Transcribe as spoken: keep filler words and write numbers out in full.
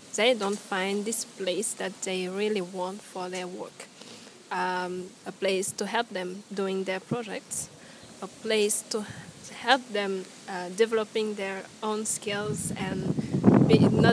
they don't find this place that they really want for their work. Um, a place to help them doing their projects, a place to help them uh, developing their own skills and be not